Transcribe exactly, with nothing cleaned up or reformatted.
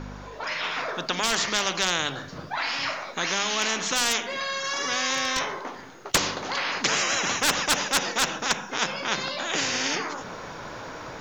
with the marshmallow gun. I got one in sight.